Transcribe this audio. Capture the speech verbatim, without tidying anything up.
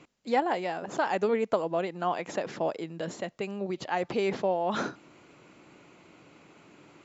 ya lah ya so I don't really talk about it now except for in the setting which I pay for